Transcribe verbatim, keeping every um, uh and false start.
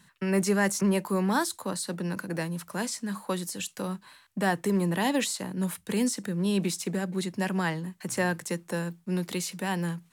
надевать некую маску, особенно когда они в классе находятся, что да, ты мне нравишься, но в принципе мне и без тебя будет нормально. Хотя где-то внутри себя она